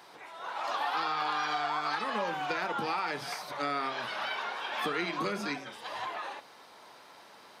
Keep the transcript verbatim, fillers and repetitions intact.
Uh, I don't know if that applies uh, for eating pussy.